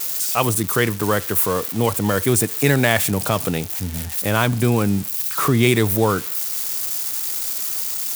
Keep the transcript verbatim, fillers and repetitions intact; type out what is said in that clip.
I was the creative director for North America. It was an international company. Mm-hmm. And I'm doing creative work